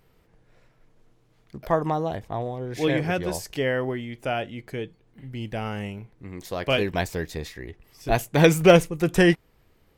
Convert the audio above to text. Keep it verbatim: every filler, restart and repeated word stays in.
part of my life. I wanted to share Well, you it had this scare where you thought you could be dying. Mm-hmm, so I but, cleared my search history. So, that's that's that's what the take.